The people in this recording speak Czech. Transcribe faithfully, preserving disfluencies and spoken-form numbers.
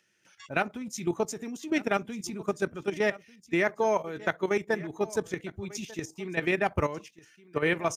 Rantující důchodce, ty musí být rantující důchodce, protože ty jako takovej ten důchodce překypující štěstím, nevěda proč, to je vlastně